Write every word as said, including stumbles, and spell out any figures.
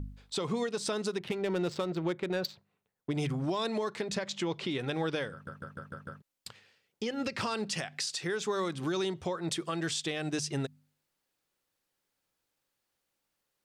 So who are the sons of the kingdom and the sons of wickedness? We need one more contextual key, and then we're there. In the context, here's where it's really important to understand this in the